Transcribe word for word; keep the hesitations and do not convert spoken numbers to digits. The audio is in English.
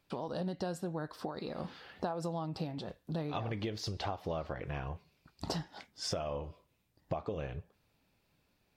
and it does the work for you. That was a long tangent. There you I'm going to give some tough love right now. So buckle in.